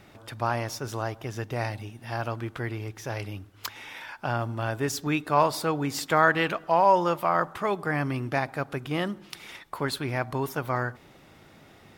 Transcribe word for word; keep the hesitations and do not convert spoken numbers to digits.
Tobias is like as a daddy. That'll be pretty exciting. Um, uh, this week also we started all of our programming back up again. Of course, we have both of our